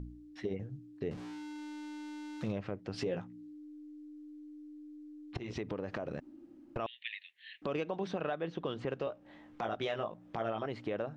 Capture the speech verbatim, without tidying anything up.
Sí, sí. En efecto, sí era. Sí, sí, por descarte. ¿Por qué compuso Ravel su concierto para piano para la mano izquierda?